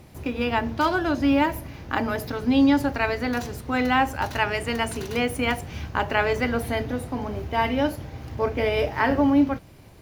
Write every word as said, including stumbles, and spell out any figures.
que llegan todos los días a nuestros niños a través de las escuelas, a través de las iglesias, a través de los centros comunitarios, porque algo muy importante